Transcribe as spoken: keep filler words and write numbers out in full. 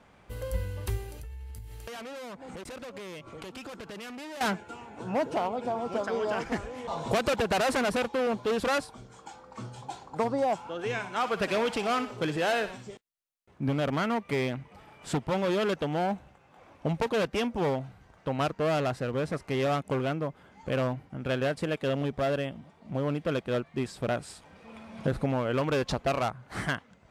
Amigo, ¿es cierto que, que Kiko te tenía envidia? Mucha, mucha, mucha, mucha, mucha. ¿Cuánto te tardas en hacer tu, tu disfraz? Dos días. Dos días. No, pues te quedó muy chingón. Felicidades. De un hermano que, supongo yo, le tomó un poco de tiempo tomar todas las cervezas que llevan colgando, pero en realidad sí le quedó muy padre, muy bonito le quedó el disfraz. Es como el hombre de chatarra.